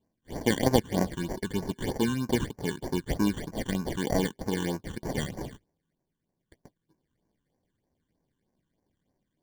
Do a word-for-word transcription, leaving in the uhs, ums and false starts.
In other countries, it is extremely difficult to achieve substantial electoral success.